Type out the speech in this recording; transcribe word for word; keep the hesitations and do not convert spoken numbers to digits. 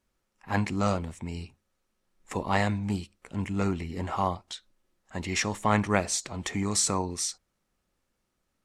and learn of me, for I am meek and lowly in heart, and ye shall find rest unto your souls.